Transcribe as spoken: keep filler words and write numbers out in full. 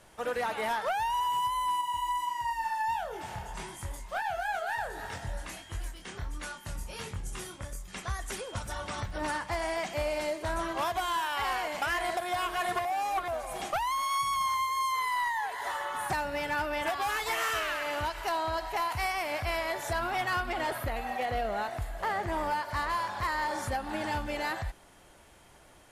Udah di agen. Oba, mari beriakan ibu. Samina mina semuanya. Waka waka eh eh. Samina mina sanggarewa. Anu ah ah. Samina mina.